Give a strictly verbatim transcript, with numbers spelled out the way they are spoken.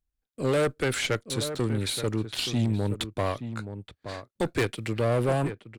Lépe však cestovní sadu tří Montpáck. Opět dodávám,